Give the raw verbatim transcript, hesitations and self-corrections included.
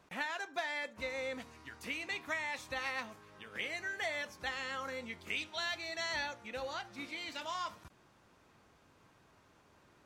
Had a bad game, your teammate crashed out, your internet's down, and you keep lagging out. You know what? G G's, I'm off.